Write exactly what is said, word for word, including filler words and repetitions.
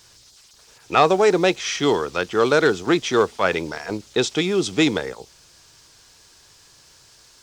Now, the way to make sure that your letters reach your fighting man is to use V-mail.